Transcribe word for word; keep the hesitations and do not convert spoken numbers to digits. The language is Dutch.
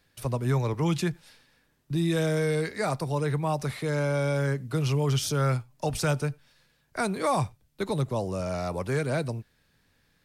van dat mijn jongere broertje. Die uh, ja, toch wel regelmatig uh, Guns N' Roses uh, opzetten. En ja, dat kon ik wel uh, waarderen. Hè. Dan